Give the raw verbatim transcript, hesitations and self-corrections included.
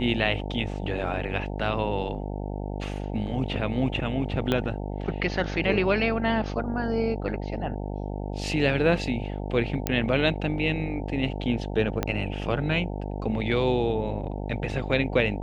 Y las skins, yo debo haber gastado pf, mucha, mucha, mucha plata. Porque eso al final igual es una forma de coleccionar. Sí, la verdad sí. Por ejemplo, en el Valorant también tenía skins, pero en el Fortnite, como yo empecé a jugar en cuarentena,